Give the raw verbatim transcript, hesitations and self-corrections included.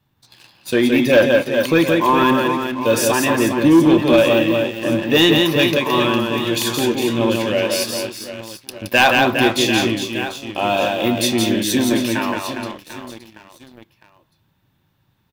So you need to click on the sign in with Google button and then click on your school email address. That will get you uh, into your Zoom account.